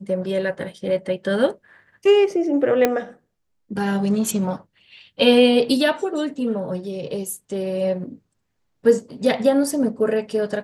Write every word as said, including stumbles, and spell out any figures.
te envíe la tarjeta y todo. Sí, sí, sin problema. Va, buenísimo. Eh, y ya por último, oye, este, pues ya, ya no se me ocurre qué otra